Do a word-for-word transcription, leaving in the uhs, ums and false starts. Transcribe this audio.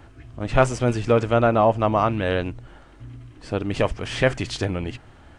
Und ich hasse es, wenn sich Leute während einer Aufnahme anmelden. Ich sollte mich auf beschäftigt stellen und nicht